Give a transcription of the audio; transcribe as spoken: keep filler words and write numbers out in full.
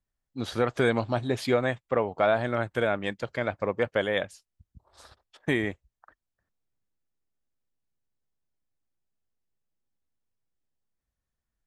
nosotros tenemos más lesiones provocadas en los entrenamientos que en las propias peleas. Sí,